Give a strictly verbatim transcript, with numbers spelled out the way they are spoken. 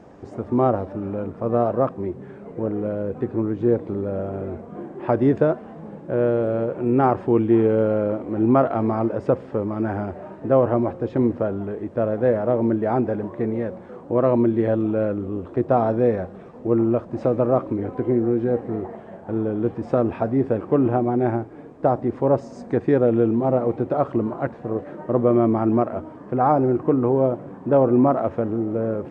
استثمارها في الفضاء الرقمي والتكنولوجيات الحديثة. نعرفوا اللي المرأة مع الأسف معناها دورها محتشم في الإطار هذايا، رغم اللي عندها الإمكانيات ورغم اللي القطاع هذايا والاقتصاد الرقمي والتكنولوجيات الاتصال الحديثة كلها معناها تعطي فرص كثيرة للمرأة وتتأقلم أكثر ربما مع المرأة في العالم الكل. هو دور المرأة في